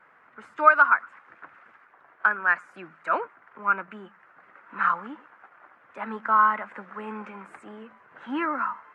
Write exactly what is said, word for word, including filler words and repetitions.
Restore the heart. Unless you don't want to be Maui, demigod of the wind and sea, hero